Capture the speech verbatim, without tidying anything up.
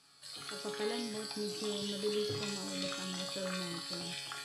Kapag palambot, medyo mabilis po maubos ang gasol natin.